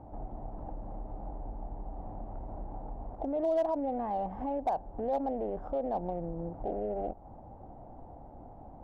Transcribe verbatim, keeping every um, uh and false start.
กูไม่รู้จะทำยังไงให้แบบเรื่องมันดีขึ้นอ่ะมึงกู